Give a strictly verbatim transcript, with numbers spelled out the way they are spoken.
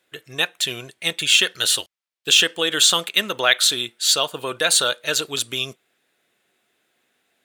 Neptune anti-ship missile. The ship later sunk in the Black Sea south of Odessa as it was being